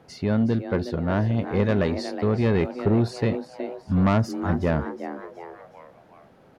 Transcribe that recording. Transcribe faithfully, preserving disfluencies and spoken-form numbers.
La misión del personaje era la historia de Cruce más allá.